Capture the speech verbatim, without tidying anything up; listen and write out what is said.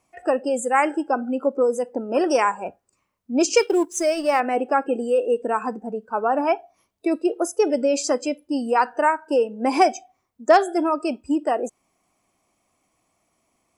करके इजराइल की कंपनी को प्रोजेक्ट मिल गया है। निश्चित रूप से यह अमेरिका के लिए एक राहत भरी खबर है, क्योंकि उसके विदेश सचिव की यात्रा के महज दस दिनों के भीतर